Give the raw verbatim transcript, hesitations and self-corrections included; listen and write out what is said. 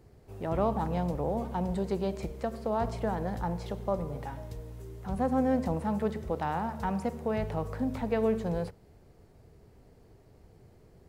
여러 방향으로 암 조직에 직접 쏘아 치료하는 암치료법입니다. 방사선은 정상 조직보다 암세포에 더 큰 타격을 주는